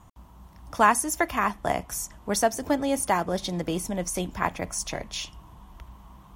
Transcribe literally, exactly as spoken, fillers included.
Classes for Catholics were subsequently established in the basement of Saint Patrick's Church.